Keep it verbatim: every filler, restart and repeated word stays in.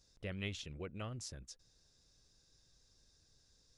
Damnation, what nonsense.